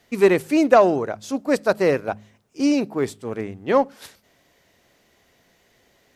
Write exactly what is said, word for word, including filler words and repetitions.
vivere fin da ora su questa terra, in questo regno,